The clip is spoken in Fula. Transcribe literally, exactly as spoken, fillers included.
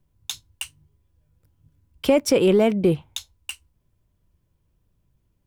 Kecce e ledde.